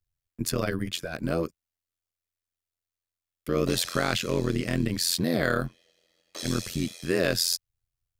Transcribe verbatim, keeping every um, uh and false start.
until I reach that note. Throw this crash over the ending snare and repeat this